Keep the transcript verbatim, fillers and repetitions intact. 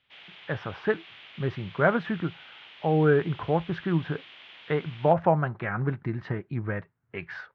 af sig selv med sin gravelcykel, og øh, en kort beskrivelse af, hvorfor man gerne vil deltage i RAD X.